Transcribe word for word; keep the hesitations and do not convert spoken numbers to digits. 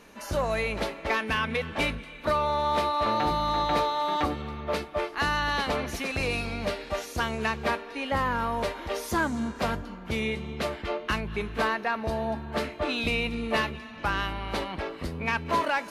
Soy Kanamit Gig Pro, ang siling sang nakatilaw, sampat gid ang timplada mo, linagpang nga turag